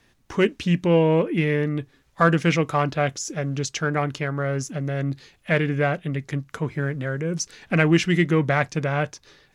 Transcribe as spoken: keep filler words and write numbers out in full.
put people in artificial contexts and just turned on cameras and then edited that into co- coherent narratives. And I wish we could go back to that